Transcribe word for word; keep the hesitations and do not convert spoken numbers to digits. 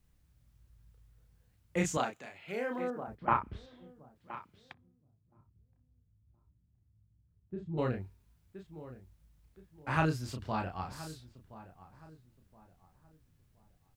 It's like the hammer like drops. drops. This morning, this morning, this morning. How does this apply to us? How does this apply to us? How does this apply to us?